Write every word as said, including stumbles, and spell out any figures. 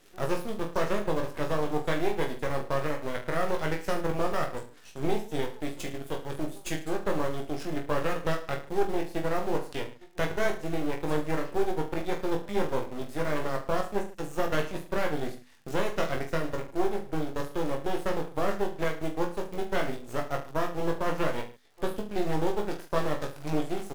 О заслугах Пожарного рассказал его коллега, ветеран пожарной охраны Александр Монахов. Вместе в тысяча девятьсот восемьдесят четвёртом они тушили пожар на Окольной в Североморске. Тогда отделение командира Конева приехало первым. Невзирая на опасность, с задачей справились. За это Александр Конев был удостоен одной из самых важных для огнеборцев медалей за отвагу на пожаре. Поступление новых экспонатов в музей